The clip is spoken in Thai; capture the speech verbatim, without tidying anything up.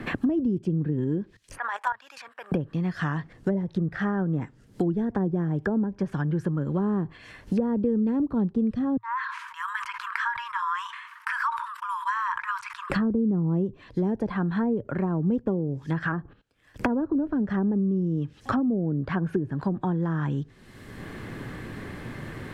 ไม่ดีจริงหรือสมัยตอนที่ดิฉันเป็นเด็กเนี่ยนะคะเวลากินข้าวเนี่ยปู่ย่าตายายก็มักจะสอนอยู่เสมอว่าอย่าดื่มน้ำก่อนกินข้าวนะเดี๋ยวมันจะกินข้าวได้น้อยคือเขาคงกลัวว่าเราจะกินข้าวได้น้อยแล้วจะทำให้เราไม่โตนะคะแต่ว่าคุณผู้ฟังคะมันมีข้อมูลทางสื่อสังคมออนไลน์